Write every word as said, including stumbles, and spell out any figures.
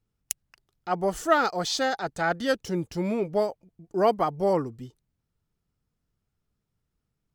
Abofra a ɔhyɛ atade tuntum bɔ rɔba bɔɔlo bi.